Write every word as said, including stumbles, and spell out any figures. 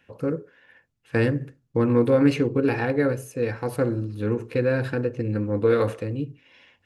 أكتر. فاهم؟ هو الموضوع مشي وكل حاجة، بس حصل ظروف كده خلت إن الموضوع يقف تاني.